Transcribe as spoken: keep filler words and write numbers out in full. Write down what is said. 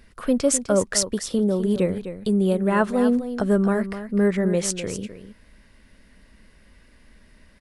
Quintus Oakes became the leader in the unraveling of the Mark murder mystery.